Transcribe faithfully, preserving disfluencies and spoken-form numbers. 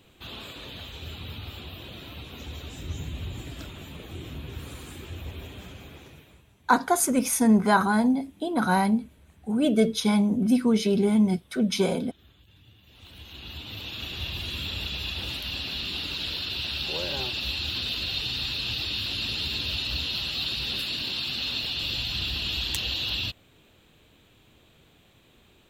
Aṭas deg-sen daɣen i nɣan wid ǧǧan d igujilen d tuǧǧal.